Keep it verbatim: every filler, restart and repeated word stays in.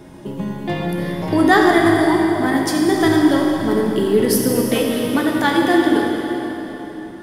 ఉదాహరణకు మన చిన్నతనంలో మనం ఏడుస్తూ ఉంటే మన తల్లిదండ్రులు